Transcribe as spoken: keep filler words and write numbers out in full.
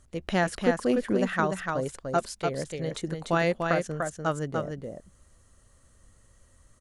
They pass quickly, quickly through the house, through the house place, upstairs, upstairs and into the quiet, quiet presence, presence of the dead. Of the dead.